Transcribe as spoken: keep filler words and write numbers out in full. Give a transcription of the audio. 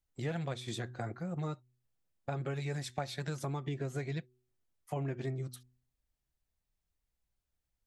Yarın başlayacak kanka ama ben böyle yarış başladığı zaman bir gaza gelip Formula birin YouTube